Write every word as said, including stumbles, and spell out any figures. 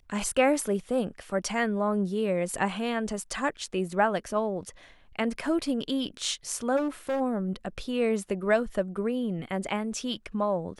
I scarcely think for ten long years a hand has touched these relics old, and coating each, slow-formed, appears the growth of green and antique mold.